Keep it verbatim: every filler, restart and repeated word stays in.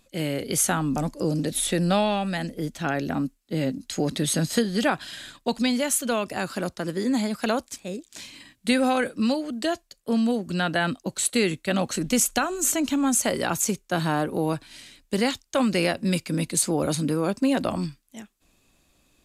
eh, i samband och under tsunamin i Thailand eh, tvåtusenfyra. Och min gäst idag är Charlotta Levin. Hej Charlotte. Hej. Du har modet och mognaden och styrkan och också distansen kan man säga att sitta här och berätta om det mycket, mycket svåra som du har varit med om.